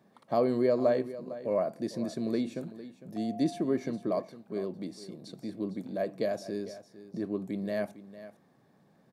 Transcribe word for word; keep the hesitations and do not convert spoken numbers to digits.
how in real life, or at least in the simulation, the distribution plot will be seen. So this will be light gases, this will be N A F,